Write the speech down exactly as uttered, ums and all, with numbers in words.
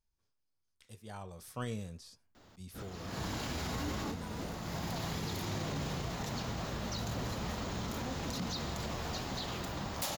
if y'all are friends before.